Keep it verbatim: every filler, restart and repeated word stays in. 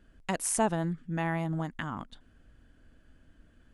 At seven, Marion went out.